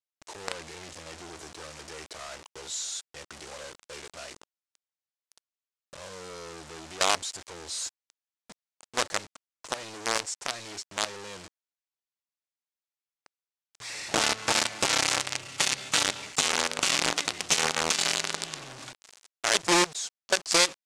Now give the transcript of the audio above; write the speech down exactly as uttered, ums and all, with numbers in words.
record anything I do with it during the daytime because I can't be doing it late at night. Oh, baby, obstacles. Look, I'm playing the world's tiniest violin. Alright, dudes, that's it.